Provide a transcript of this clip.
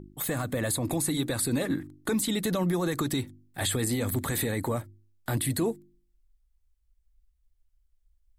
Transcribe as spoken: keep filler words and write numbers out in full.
Faire appel à son conseiller personnel, comme s'il était dans le bureau d'à côté. À choisir, vous préférez quoi? Un tuto?